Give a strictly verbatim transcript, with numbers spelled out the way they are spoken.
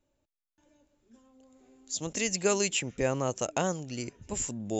смотреть голы чемпионата англии по футболу